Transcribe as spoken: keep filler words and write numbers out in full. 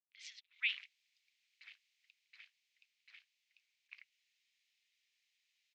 This is great.